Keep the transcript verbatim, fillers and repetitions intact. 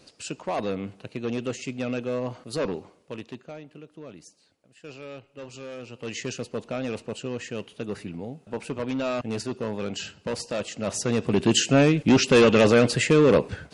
przykładem takiego niedoścignionego wzoru polityka intelektualisty. Myślę, że dobrze, że to dzisiejsze spotkanie rozpoczęło się od tego filmu, bo przypomina niezwykłą wręcz postać na scenie politycznej już tej odradzającej się Europy.